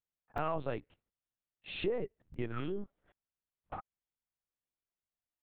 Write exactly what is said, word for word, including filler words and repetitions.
And I was like, shit, you know?